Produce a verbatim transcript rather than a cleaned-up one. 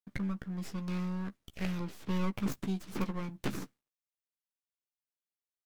como comisionado de Alfredo Castillo Cervantes.